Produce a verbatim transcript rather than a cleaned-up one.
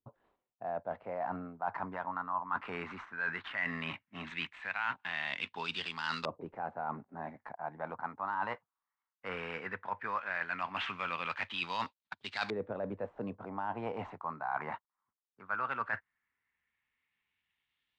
eh, perché an- va a cambiare una norma che esiste da decenni in Svizzera eh, e poi di rimando applicata eh, ca- a livello cantonale, e- ed è proprio eh, la norma sul valore locativo applicabile per le abitazioni primarie e secondarie. Il valore locativo